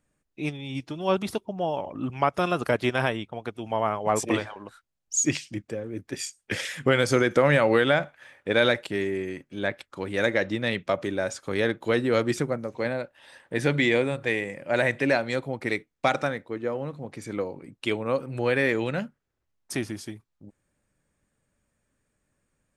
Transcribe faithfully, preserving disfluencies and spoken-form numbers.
Y, y tú no has visto cómo matan las gallinas ahí, como que tu mamá o algo, por Sí, ejemplo. sí, literalmente. Sí. Bueno, sobre todo mi abuela era la que, la que cogía la gallina y papi las cogía el cuello. ¿Has visto cuando cogen a- esos videos donde a la gente le da miedo como que le partan el cuello a uno, como que se lo, que uno muere de una? Sí, sí, sí.